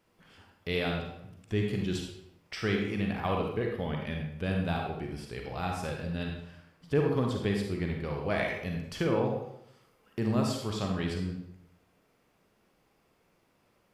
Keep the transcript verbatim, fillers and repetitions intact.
and they can just trade in and out of Bitcoin, and then that will be the stable asset. And then stable coins are basically going to go away until, unless for some reason